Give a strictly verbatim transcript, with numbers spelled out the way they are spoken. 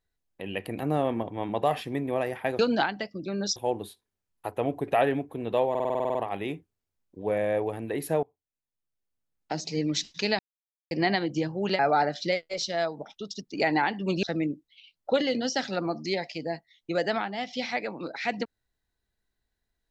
لكن انا ما ما- ما ضاعش مني ولا اي حاجه مليون عندك مليون نسخة. خالص. حتى ممكن تعالي ممكن ندور عليه و- وهنلاقيه سوا. اصل المشكلة ان انا مديهولة او على فلاشة ومحطوط في الت- يعني عنده مليون منه. كل النسخ لما تضيع كده يبقى ده معناه في حاجة حد